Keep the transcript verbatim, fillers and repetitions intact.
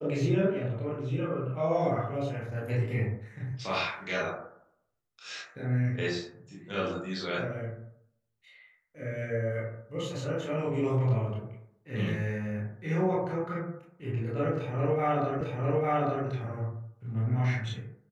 جزيرة يعني تعتبر جزيرة والّا آه خلاص عرفتها الفاتيكان. صح جدع. تمام. ماشي د يالّا ادّيني سؤال. تمام. آآ بُص هاسألك سؤال هو بيلخبط على طول. إمم. آآ إيه هو الكوكب اللي درجة حرارة أعلى درجة حرارة أعلى درجة حرارة في المجموعة الشمسية؟